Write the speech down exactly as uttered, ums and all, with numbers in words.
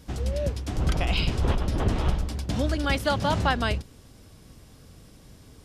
Okay. Holding myself up by my